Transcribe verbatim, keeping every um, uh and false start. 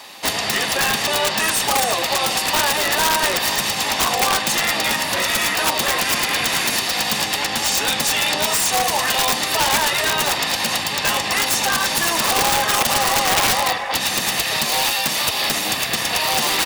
If ever this world was my life, I'm watching it fade away, searching a soul on fire. Now it's time to run away.